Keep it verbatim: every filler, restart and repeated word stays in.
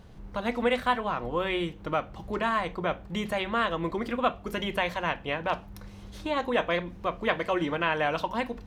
ตอนแรกกูไม่ได้คาดหวังเว้ยแต่แบบพอกูได้กูแบบดีใจมากอะมึงกูไม่คิดว่าแบบกูจะดีใจขนาดเนี้ยแบบเฮียกูอยากไปแบบกูอยากไปเกาหลีมานานแล้วแล้วเขาก็ให้กู